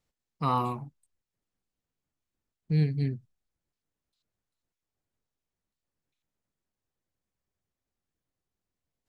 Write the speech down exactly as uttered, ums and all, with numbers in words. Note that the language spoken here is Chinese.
啊，嗯嗯